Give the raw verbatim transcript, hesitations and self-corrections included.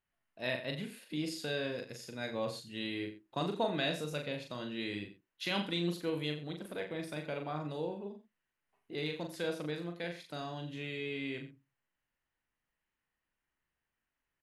É, é difícil é, esse negócio de. Quando começa essa questão de. Tinha primos que eu via com muita frequência em que eu era mais novo, e aí aconteceu essa mesma questão de.